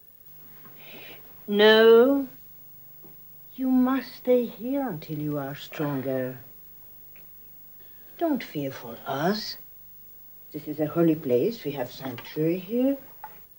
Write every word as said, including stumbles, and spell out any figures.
No. You must stay here until you are stronger. Don't fear for us. This is a holy place. We have sanctuary here.